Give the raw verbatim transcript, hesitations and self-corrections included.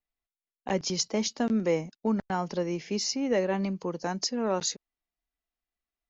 Existeix també un altre edifici de gran importància relacionat.